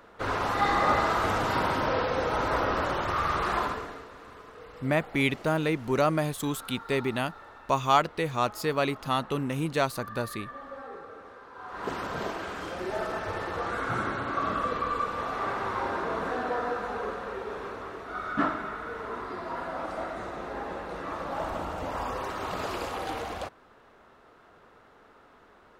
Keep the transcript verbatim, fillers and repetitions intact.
ਮੈਂ ਪੀੜਤਾਂ ਲਈ ਬੁਰਾ ਮਹਿਸੂਸ ਕੀਤੇ ਬਿਨਾਂ ਪਹਾੜ 'ਤੇ ਹਾਦਸੇ ਵਾਲੀ ਥਾਂ ਤੋਂ ਨਹੀਂ ਜਾ ਸਕਦਾ ਸੀ।